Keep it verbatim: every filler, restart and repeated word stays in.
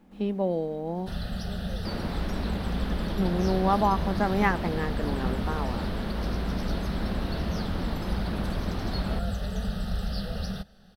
พี่โบหนูรู้ว่าบอสเขาจะไม่อยากแต่งงานกับหนูแล้วหรือเปล่าอ่ะ